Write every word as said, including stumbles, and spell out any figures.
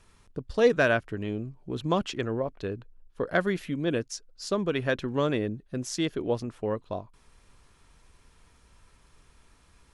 The play that afternoon was much interrupted, for every few minutes somebody had to run in and see if it wasn't four o'clock.